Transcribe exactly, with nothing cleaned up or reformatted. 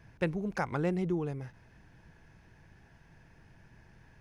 เป็นผู้กำกับมาเล่นให้ดูเลยมา